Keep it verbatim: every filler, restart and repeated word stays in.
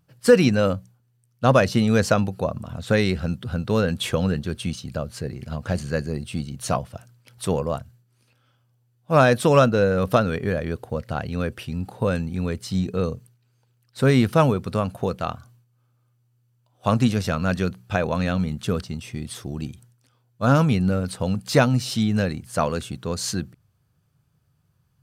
这里呢，老百姓因为三不管嘛，所以 很, 很多人穷人就聚集到这里，然后开始在这里聚集造反作乱。后来作乱的范围越来越扩大，因为贫困，因为饥饿，所以范围不断扩大。皇帝就想，那就派王阳明就近去处理。王阳明呢，从江西那里找了许多士兵，